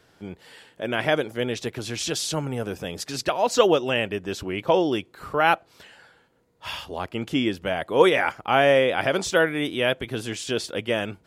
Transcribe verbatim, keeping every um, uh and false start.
And, and I haven't finished it because there's just so many other things. Because also what landed this week, holy crap, Lock and Key is back. Oh, yeah. I, I haven't started it yet because there's just, again,